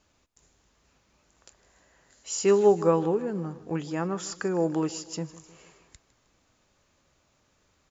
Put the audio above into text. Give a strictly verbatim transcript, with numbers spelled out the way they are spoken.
село головино ульяновской области